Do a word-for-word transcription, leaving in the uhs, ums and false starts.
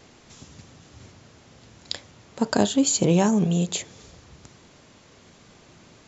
покажи сериал меч